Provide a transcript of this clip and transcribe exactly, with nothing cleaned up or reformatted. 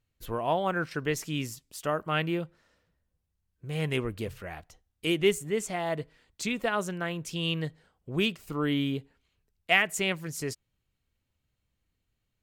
were all under Trubisky's start, mind you. Man, they were gift wrapped. It, this this had two thousand nineteen week three at San Francisco.